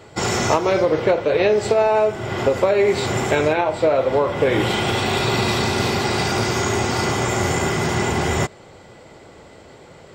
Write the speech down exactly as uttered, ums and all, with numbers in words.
I'm able to cut the inside, the face, and the outside of the workpiece.